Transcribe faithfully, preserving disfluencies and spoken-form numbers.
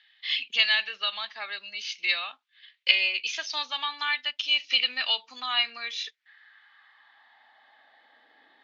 Genelde zaman kavramını işliyor. Eee, işte, son zamanlardaki filmi Oppenheimer